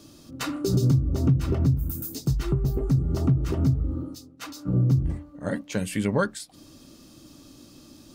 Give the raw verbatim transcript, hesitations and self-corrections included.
All right, transfuser works.